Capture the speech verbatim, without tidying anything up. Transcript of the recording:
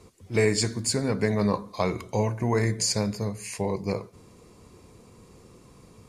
Le esecuzioni avvengono al Ordway Centre for the